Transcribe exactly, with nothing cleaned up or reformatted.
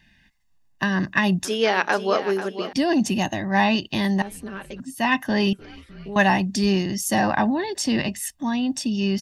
um, idea of what we would be doing together, right? And that's not exactly what I do. So I wanted to explain to you